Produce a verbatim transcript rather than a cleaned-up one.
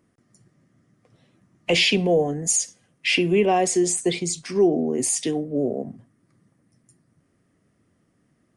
As she mourns, she realizes that his drool is still warm.